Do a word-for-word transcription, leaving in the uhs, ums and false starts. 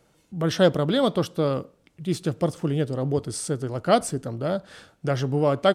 большая проблема то, что если у тебя в портфолио нет работы с этой локацией, там, да, даже бывает так,